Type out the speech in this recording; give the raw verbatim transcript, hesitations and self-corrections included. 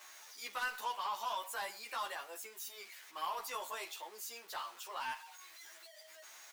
一般脱毛后，在一到两个星期，毛就会重新长出来。